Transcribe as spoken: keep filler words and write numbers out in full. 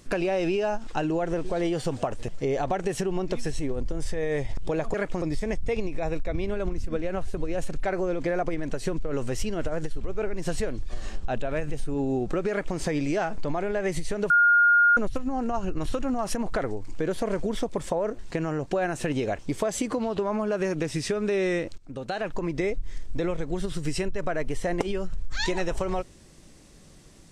calidad de vida al lugar del cual ellos son parte, eh, aparte de ser un monto excesivo. Entonces, por las condiciones técnicas del camino, la municipalidad no se podía hacer cargo de lo que era la pavimentación, pero los vecinos, a través de su propia organización, a través de su propia responsabilidad, tomaron la decisión de... Nosotros, no, no, nosotros nos hacemos cargo, pero esos recursos, por favor, que nos los puedan hacer llegar. Y fue así como tomamos la de decisión de dotar al comité de los recursos suficientes para que sean ellos quienes de forma...